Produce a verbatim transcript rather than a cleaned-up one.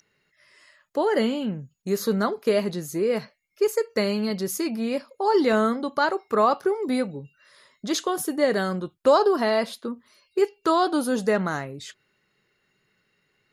Porém, isso não quer dizer que se tenha de seguir olhando para o próprio umbigo, desconsiderando todo o resto e todos os demais.